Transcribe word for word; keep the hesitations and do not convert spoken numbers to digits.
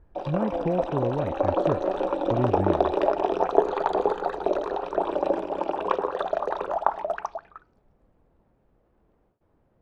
Can I call for a light and search? What is there?